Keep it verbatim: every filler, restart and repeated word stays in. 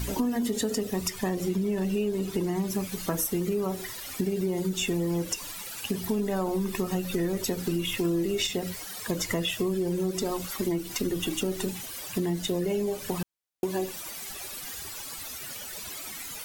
Hakuna chochote katika azimio hili kinaweza kufasiriwa dhidi ya nchi yoyote, kikundi au mtu haki yoyote ya kujishughulisha katika shughuli yoyote au kufanya kitendo chochote kinacholenga